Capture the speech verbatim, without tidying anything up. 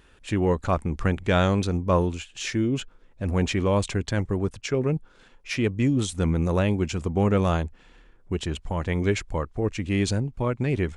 She wore cotton print gowns and bulged shoes, and when she lost her temper with the children, she abused them in the language of the borderline, which is part English, part Portuguese, and part native.